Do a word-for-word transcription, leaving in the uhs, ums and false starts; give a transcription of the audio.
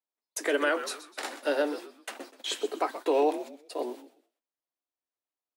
to get him out. Um, just put the back door on